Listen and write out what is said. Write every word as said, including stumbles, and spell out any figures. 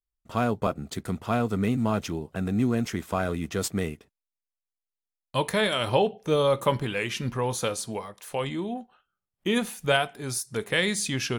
Compile button to compile the main module and the new entry file you just made. Okay, I hope the compilation process worked for you. If that is the case, you should